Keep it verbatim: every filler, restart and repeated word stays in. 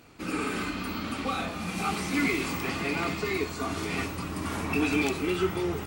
What? I'm serious, man. And I'll tell you something, man. It was the most miserable